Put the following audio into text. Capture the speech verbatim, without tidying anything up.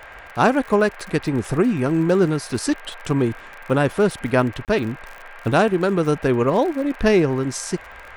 I recollect getting three young milliners to sit to me when I first began to paint, and I remember that they were all very pale and sick.